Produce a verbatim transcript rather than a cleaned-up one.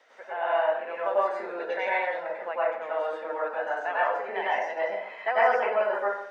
Uh, you know, folks who, the trainers and the flight controllers who work with us, and that was pretty nice. And that was like one of the first